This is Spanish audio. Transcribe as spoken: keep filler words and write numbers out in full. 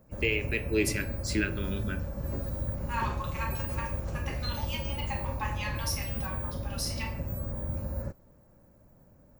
este, perjudicial si la tomamos mal. Claro, porque la, la, la tecnología tiene que acompañarnos y ayudarnos, pero si ya